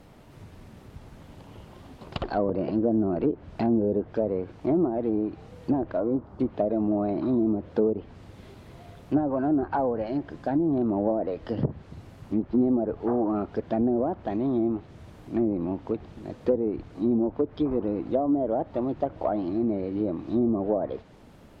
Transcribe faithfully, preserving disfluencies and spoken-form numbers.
Ahora en Ganori, Angor Care, Emari, Nakavi, Taramoe, and Matori. Nagona, ahora en Canima Warek, Nimar O Catanawata, name, Nimokut, Terry, Imokuti, Yamerata, Metaquai in a Yam, Ima Warek.